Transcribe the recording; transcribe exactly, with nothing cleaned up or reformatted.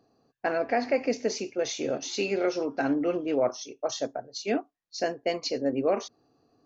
En el cas que aquesta situació sigui resultant d'un divorci o separació, sentència de divorci.